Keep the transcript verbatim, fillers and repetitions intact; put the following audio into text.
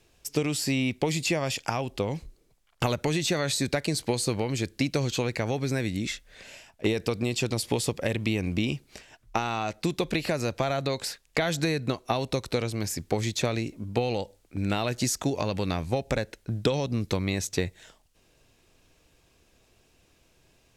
z ktorú si požičiavaš auto, ale požičiavaš si ju takým spôsobom, že ty toho človeka vôbec nevidíš. Je to niečo na spôsob Airbnb. A tuto prichádza paradox. Každé jedno auto, ktoré sme si požičali, bolo na letisku alebo na vopred dohodnutom mieste